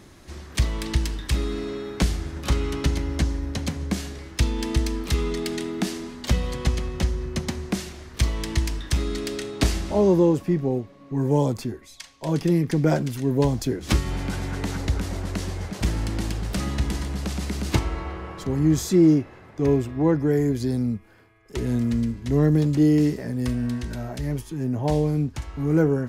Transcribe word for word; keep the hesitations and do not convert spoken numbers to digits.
All of those people were volunteers. All the Canadian combatants were volunteers. So when you see those war graves in, in Normandy and in, uh, Amsterdam, in Holland and whatever,